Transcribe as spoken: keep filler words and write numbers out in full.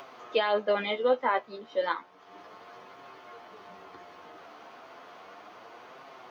که از دانشگاه تعطیل شدم.